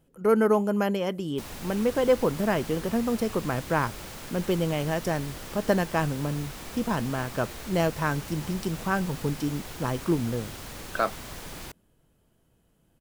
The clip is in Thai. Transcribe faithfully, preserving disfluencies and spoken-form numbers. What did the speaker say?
รณรงค์กันมาในอดีตมันไม่ค่อยได้ผลเท่าไหร่จนกระทั่งต้องใช้กฎหมายปราบมันเป็นยังไงคะอาจารย์พัฒนาการของมันที่ผ่านมากับแนวทางกินทิ้งกินขว้างของคนจีนหลายกลุ่มเลยครับ